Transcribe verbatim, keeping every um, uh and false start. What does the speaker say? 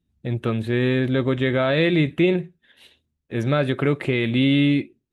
Entonces luego llega él y Tin. Es más, yo creo que él y